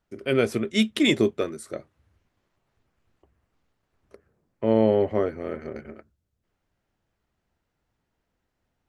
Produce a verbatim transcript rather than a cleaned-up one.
え、な、その一気に取ったんですか？ああ、はいはいはいはい。